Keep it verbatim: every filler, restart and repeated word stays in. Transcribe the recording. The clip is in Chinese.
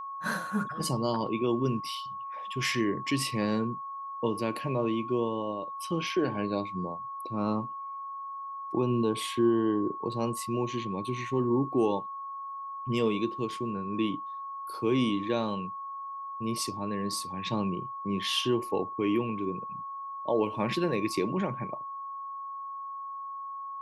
我想到一个问题，就是之前我在看到的一个测试，还是叫什么？他问的是，我想题目是什么？就是说，如果你有一个特殊能力，可以让你喜欢的人喜欢上你，你是否会用这个能力？啊，我好像是在哪个节目上看到的。